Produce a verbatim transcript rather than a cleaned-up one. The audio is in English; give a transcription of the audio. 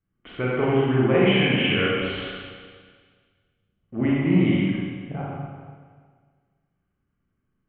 that those relationships we need. Yeah.